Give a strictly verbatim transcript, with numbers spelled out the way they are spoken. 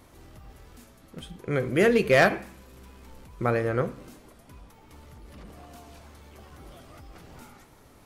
Me voy a liquear. Vale, ya no.